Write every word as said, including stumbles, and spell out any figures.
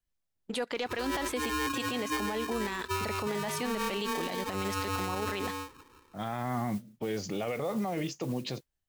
Yo quería preguntar si, si, si tienes como alguna recomendación de película. Yo también estoy como aburrida. Ah, pues la verdad no he visto muchas